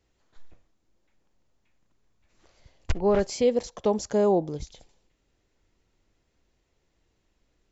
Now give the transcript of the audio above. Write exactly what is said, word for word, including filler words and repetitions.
город северск томская область